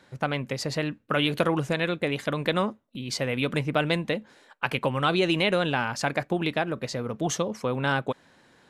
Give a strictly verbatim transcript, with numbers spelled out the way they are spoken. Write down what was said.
Exactamente, ese es el proyecto revolucionario el que dijeron que no, y se debió principalmente a que como no había dinero en las arcas públicas, lo que se propuso fue una